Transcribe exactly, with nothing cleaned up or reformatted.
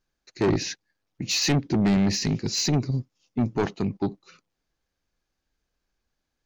case, which seemed to be missing a single important book.